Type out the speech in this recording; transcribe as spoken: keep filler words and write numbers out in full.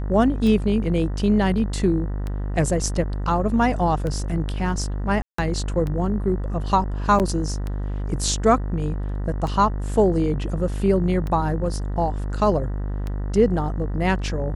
One evening in eighteen ninety-two, as I stepped out of my office and cast my eyes toward one group of hop houses, it struck me that the hop foliage of a field nearby was off color, did not look natural,